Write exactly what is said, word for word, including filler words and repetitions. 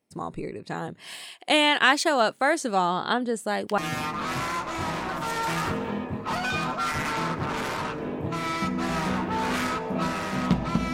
small period of time. And I show up, first of all, I'm just like, wow.